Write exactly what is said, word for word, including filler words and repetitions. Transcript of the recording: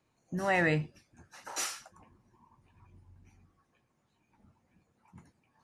nueve